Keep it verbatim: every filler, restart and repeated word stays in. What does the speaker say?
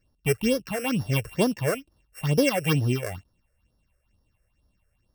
ᱯᱟᱹᱛᱭᱟᱹᱜ ᱠᱷᱟᱱᱮᱢ ᱦᱮᱰᱯᱷᱳᱱ ᱠᱷᱚᱱ ᱥᱟᱰᱮ ᱟᱸᱡᱚᱢ ᱦᱩᱭᱩᱜᱼᱟ।